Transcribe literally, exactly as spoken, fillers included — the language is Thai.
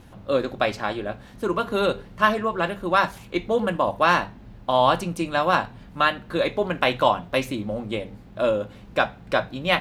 เออแต่กูไปช้าอยู่แล้วสรุปก็คือถ้าให้รวบรัดก็คือว่าไอ้ปุ้มมันบอกว่าอ๋อจริงๆแล้วอ่ะมันคือไอ้ปุ้มมันไปก่อนไปสี่โมงเย็นเออกับกับอีเนี่ย